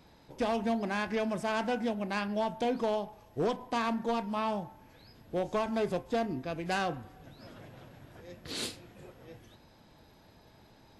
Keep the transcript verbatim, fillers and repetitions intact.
cho trong na kia mà xa đó trong na ngọt tới cô hốt tam con mau của con nơi phục chân cả bị đau